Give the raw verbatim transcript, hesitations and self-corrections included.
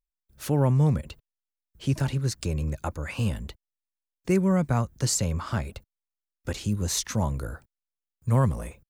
For a moment, he thought he was gaining the upper hand. They were about the same height, but he was stronger. Normally,